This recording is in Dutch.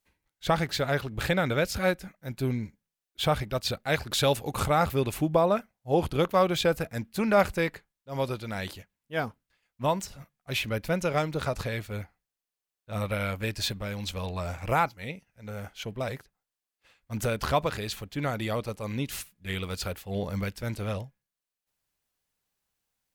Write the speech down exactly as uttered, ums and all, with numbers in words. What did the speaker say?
zag ik ze eigenlijk beginnen aan de wedstrijd. En toen zag ik dat ze eigenlijk zelf ook graag wilden voetballen. Hoog druk wouden zetten. En toen dacht ik, dan wordt het een eitje. Ja. Want als je bij Twente ruimte gaat geven, daar uh, weten ze bij ons wel uh, raad mee. En uh, zo blijkt. Want uh, het grappige is, Fortuna die houdt dat dan niet de hele wedstrijd vol. En bij Twente wel.